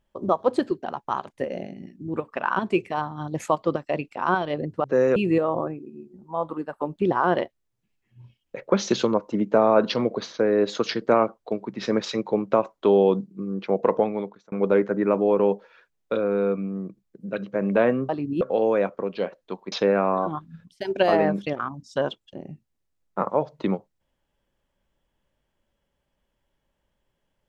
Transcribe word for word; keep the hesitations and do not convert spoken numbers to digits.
Dopo c'è tutta la parte burocratica, le foto da caricare, eventuali video, i moduli da compilare. E queste sono attività, diciamo, queste società con cui ti sei messa in contatto, mh, diciamo, propongono questa modalità di lavoro ehm, da dipendente Quali di- o è a progetto? Quindi sei a, No, sempre alle- freelancer. Sì. Ah, ottimo.